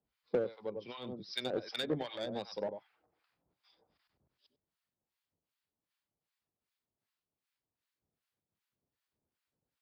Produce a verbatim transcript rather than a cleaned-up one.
فبرشلونه السنه السنه دي مولعينها الصراحه.